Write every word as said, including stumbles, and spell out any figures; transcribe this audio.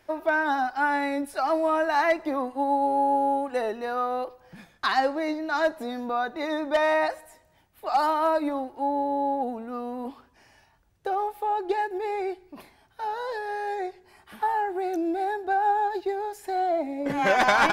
find someone like you, Lelio. I wish nothing but the best for you, Ulu. Don't forget me. I, I remember you say.